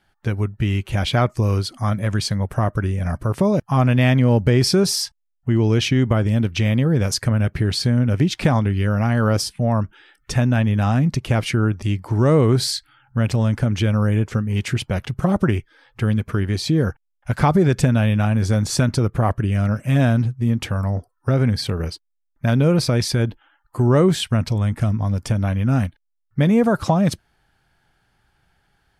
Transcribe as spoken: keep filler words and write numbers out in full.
that would be cash outflows on every single property in our portfolio. On an annual basis, we will issue by the end of January, that's coming up here soon, of each calendar year, an I R S Form ten ninety-nine to capture the gross rental income generated from each respective property during the previous year. A copy of the ten ninety-nine is then sent to the property owner and the Internal Revenue Service. Now notice I said gross rental income on the ten ninety-nine. Many of our clients